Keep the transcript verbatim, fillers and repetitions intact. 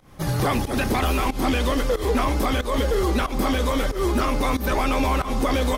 Come to the para, now, come, come, now, come, come, now, come, come, now, come, the one more, now, come, come.